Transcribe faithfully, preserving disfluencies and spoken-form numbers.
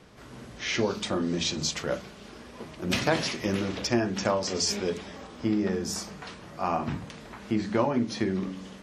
short-term missions trip. And the text in Luke ten tells us that he is um, he's going to